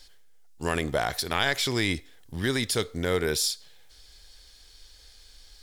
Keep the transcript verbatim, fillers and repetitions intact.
running backs. And I actually really took notice